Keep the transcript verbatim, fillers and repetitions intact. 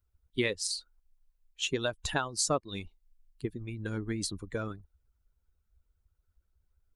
Yes. She left town suddenly, giving me no reason for going.